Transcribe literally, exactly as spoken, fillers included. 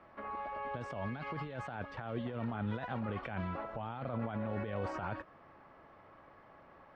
และสองนักวิทยาศาสตร์ชาวเยอรมันและอเมริกันคว้ารางวัลโนเบลสาขา